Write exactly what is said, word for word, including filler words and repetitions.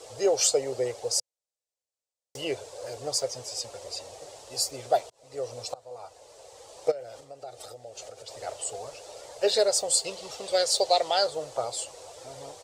Deus saiu da equação. Seguir mil setecentos e cinquenta e cinco e se diz, bem, Deus não estava lá para mandar terremotos para castigar pessoas, a geração seguinte, no fundo, vai só dar mais um passo uhum.